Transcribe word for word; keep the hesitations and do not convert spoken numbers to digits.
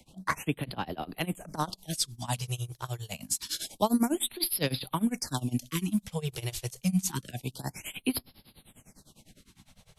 Africa dialogue, and it's about us widening our lens. While most research on retirement and employee benefits in South Africa is